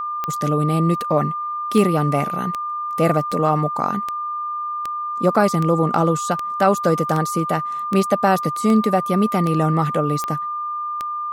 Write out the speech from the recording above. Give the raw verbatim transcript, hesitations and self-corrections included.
keskusteluineen nyt on, kirjan verran. Tervetuloa mukaan. Jokaisen luvun alussa taustoitetaan sitä, mistä päästöt syntyvät ja mitä niille on mahdollista